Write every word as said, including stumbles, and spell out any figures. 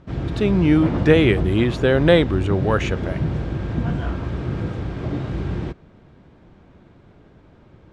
New deities their neighbors are worshiping.